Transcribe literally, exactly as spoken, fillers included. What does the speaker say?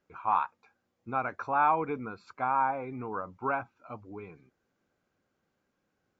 hot, not a cloud in the sky, nor a breath of wind.